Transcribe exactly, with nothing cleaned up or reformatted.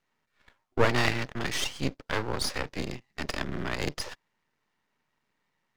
When I had my sheep I was happy, and am made.